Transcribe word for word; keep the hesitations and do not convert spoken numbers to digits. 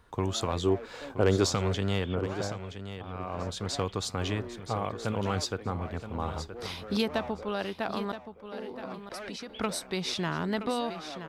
úkolů svazu. Není to samozřejmě jednoduché, ale musíme se o to snažit a ten online svět nám hodně pomáhá. Je ta popularita online spíše prospěšná nebo